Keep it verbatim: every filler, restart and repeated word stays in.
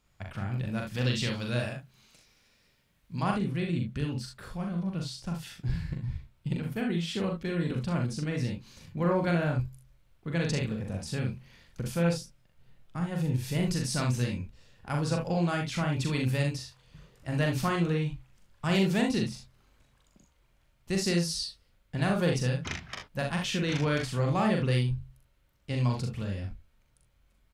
background in that village over there, Marty really builds quite a lot of stuff in a very short period of time. It's amazing. We're all gonna we're gonna take a look at that soon. But first, I have invented something. I was up all night trying to invent, and then finally, I invented. This is an elevator that actually works reliably in multiplayer.